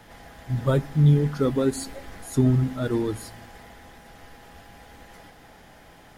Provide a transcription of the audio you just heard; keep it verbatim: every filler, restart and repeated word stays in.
But new troubles soon arose.